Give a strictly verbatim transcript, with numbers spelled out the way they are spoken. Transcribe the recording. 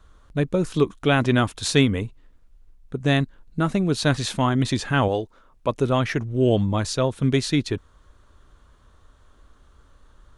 They both looked glad enough to see me, but then nothing would satisfy Missus Howell but that I should warm myself and be seated.